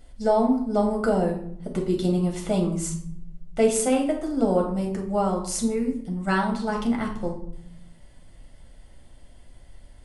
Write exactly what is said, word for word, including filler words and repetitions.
Long, long ago, at the beginning of things, they say that the Lord made the world smooth and round like an apple.